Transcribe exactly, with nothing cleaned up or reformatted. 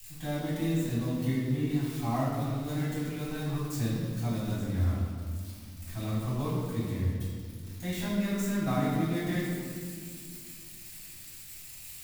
Diabetes এবং kidney heart অঙ্গের জটিলতায় ভুগছেন খালেদা জিয়া। খেলার খবর ক্রিকেট। এশিয়ান গেমসে নারী ক্রিকেটে